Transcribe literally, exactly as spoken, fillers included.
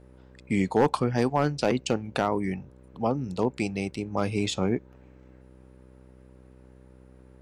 如果佢喺灣仔進教園搵唔到便利店買汽水